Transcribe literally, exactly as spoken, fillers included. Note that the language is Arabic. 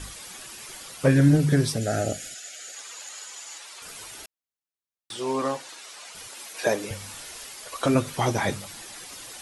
اللي ممكن سنعرف. زورة ثانية، أفكر لك في واحدة حلوة.